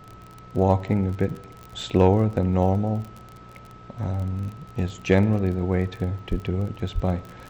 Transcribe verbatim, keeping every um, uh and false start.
walking a bit slower than normal um, is generally the way to, to do it, just by